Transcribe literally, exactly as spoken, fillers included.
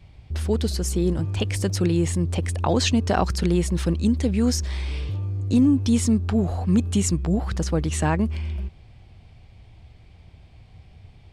Fotos zu sehen und Texte zu lesen, Textausschnitte auch zu lesen von Interviews. In diesem Buch, mit diesem Buch, das wollte ich sagen,